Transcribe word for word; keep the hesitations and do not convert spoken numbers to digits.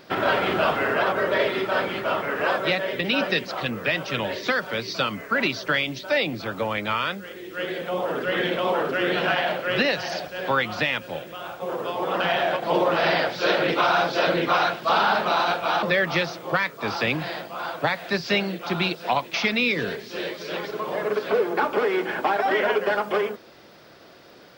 Buggy bumper, rubber baby, buggy bumper, rubber Yet baby, beneath its conventional surface, some pretty strange things are going on. Three, three and four, three and four, three and a half, three this, and a half, for example. Four, four and a half, four and a half, seventy-five, seventy-five, five, five, five. They're just practicing, practicing to be auctioneers. Now, please, I